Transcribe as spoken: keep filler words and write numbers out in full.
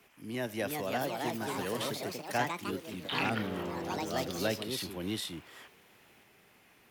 Μια διαφορά και να χρεώσετε κάτι ότι αν ο Ανδρουλάκης συμφωνήσει